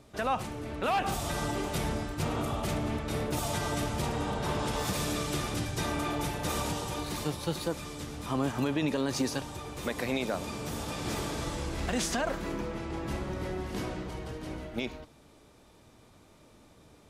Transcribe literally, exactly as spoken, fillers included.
चलो चलो sir sir sir हमें हमें भी निकलना चाहिए सर। मैं कहीं नहीं जा रहा। अरे सर नहीं,